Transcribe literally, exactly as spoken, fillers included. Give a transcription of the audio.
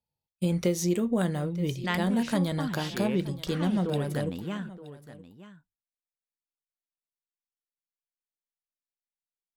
ente ziro bwana bubiri kandi akanyana ka kabiri kina amabara garuka